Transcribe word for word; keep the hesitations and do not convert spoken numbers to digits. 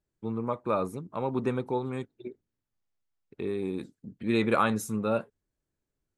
bulundurmak lazım. Ama bu demek olmuyor ki e, birebir aynısını da